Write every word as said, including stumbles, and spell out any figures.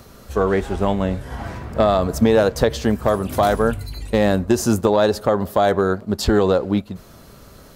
For our racers only. Um, it's made out of Textreme carbon fiber, and this is the lightest carbon fiber material that we could